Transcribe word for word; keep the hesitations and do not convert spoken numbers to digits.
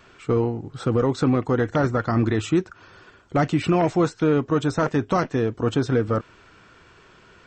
și eu să vă rog să mă corectați dacă am greșit, la Chișinău au fost procesate toate procesele verbale